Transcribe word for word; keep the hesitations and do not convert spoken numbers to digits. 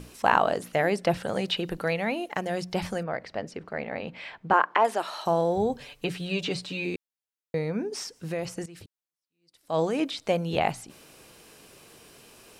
flowers. There is definitely cheaper greenery and there is definitely more expensive greenery. But as a whole, if you just use rooms versus if you used foliage, then yes,